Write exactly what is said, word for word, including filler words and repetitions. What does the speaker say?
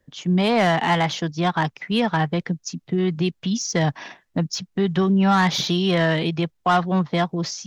Tu mets euh, à la chaudière à cuire avec un petit peu d'épices, euh, un petit peu d'oignons hachés euh, et des poivrons verts aussi.